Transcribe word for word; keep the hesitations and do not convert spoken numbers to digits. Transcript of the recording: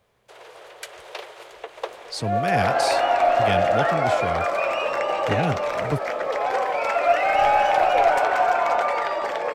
So Matt, again, welcome to the show. Yeah.